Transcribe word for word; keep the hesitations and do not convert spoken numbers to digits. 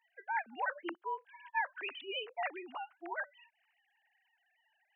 More people appreciate everyone for it.